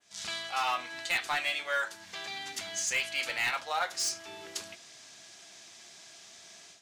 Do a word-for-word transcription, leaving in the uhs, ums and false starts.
Um, can't find anywhere. Safety banana plugs.